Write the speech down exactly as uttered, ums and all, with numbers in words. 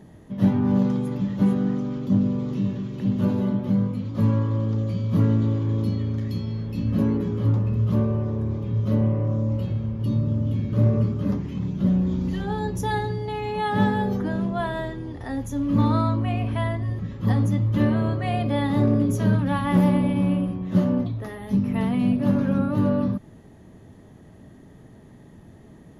จะมองไม่เห็นอาจจะดูไม่เด่นเท่าไรแต่ใครก็รู้